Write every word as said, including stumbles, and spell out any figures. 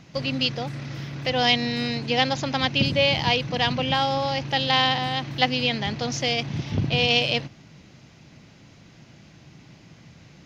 Quindito, pero en, llegando a Santa Matilde, ahí por ambos lados están la, las viviendas, entonces eh,